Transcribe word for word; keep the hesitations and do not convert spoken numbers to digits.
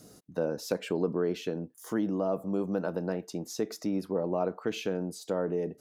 the sexual liberation, free love movement of the nineteen sixties, where a lot of Christians started